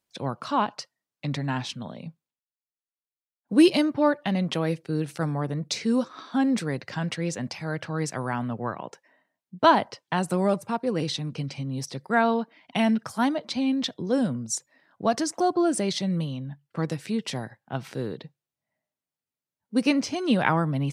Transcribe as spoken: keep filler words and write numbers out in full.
or caught internationally. We import and enjoy food from more than two hundred countries and territories around the world. But as the world's population continues to grow and climate change looms, what does globalization mean for the future of food? We continue our mini